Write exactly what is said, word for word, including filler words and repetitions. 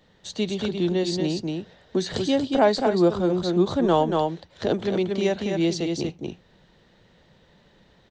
studie gedoen is nie, moes geen prysverhogings hoegenaamd geïmplementeer gewees het nie.